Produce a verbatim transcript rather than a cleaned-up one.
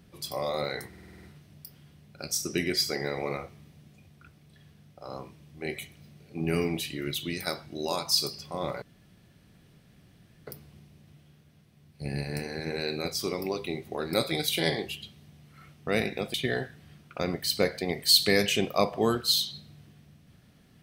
time. That's the biggest thing I want to um, make known to you, is we have lots of time. And that's what I'm looking for. Nothing has changed, right? Nothing's here. I'm expecting expansion upwards.